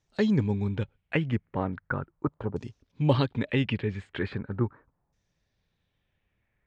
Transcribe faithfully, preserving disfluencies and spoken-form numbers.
ꯑꯩꯅ ꯃꯉꯣꯟꯗ ꯑꯩꯒꯤ ꯄꯥꯟ ꯀꯥꯔꯗ ꯎꯠꯇ꯭ꯔꯕꯗꯤ ꯃꯍꯥꯛꯅ ꯑꯩꯒꯤ ꯔꯦꯖꯤꯁꯇ꯭ꯔꯦꯁꯟ ꯑꯗꯨ